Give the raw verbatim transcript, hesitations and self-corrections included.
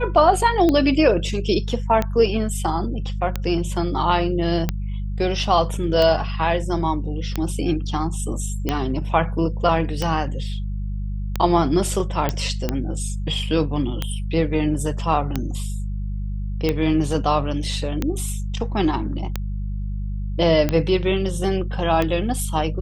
Bazen olabiliyor çünkü iki farklı insan, iki farklı insanın aynı görüş altında her zaman buluşması imkansız. Yani farklılıklar güzeldir. Ama nasıl tartıştığınız, üslubunuz, birbirinize tavrınız, birbirinize davranışlarınız çok önemli. Ee, ve birbirinizin kararlarına saygı